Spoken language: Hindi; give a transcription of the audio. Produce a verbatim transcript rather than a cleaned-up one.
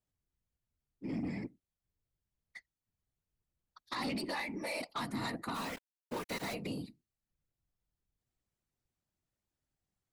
आईडी कार्ड में आधार कार्ड, वोटर आईडी।